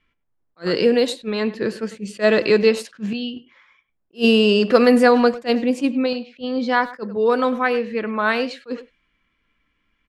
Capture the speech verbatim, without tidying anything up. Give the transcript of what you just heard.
Olha, eu neste momento, eu sou sincera, eu desde que vi, e pelo menos é uma que tem princípio, meio e fim, já acabou, não vai haver mais, foi